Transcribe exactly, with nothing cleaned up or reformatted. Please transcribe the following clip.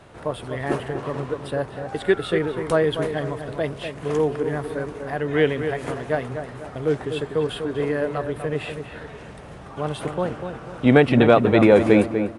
possibly a hamstring problem, but uh, it's good to see that the players who came off the bench were all good enough and had a real impact on the game. And Lucas, of course, with the uh, lovely finish, won us the point. You mentioned about the video feed.